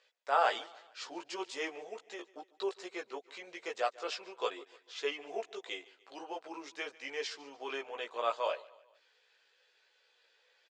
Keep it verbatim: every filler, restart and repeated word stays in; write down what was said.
তাই সূর্য যে মুহূর্তে উত্তর থেকে দক্ষিণ দিকে যাত্রা শুরু করে সেই মুহূর্তকে পূর্বপুরুষদের দিনের শুরু বলে মনে করা হয়।